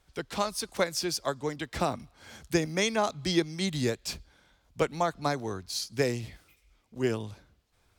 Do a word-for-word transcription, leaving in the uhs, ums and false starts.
The consequences are going to come. They may not be immediate, but mark my words, they will